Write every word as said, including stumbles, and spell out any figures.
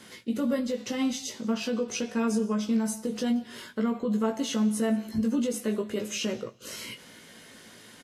I to będzie część Waszego przekazu właśnie na styczeń roku dwa tysiące dwudziestego pierwszego.